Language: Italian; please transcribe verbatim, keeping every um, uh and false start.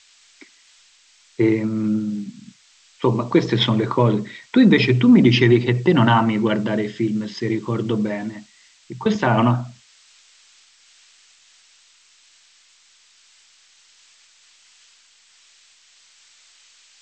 Ehm, insomma, queste sono le cose. Tu invece, tu mi dicevi che te non ami guardare film, se ricordo bene. E questa è una...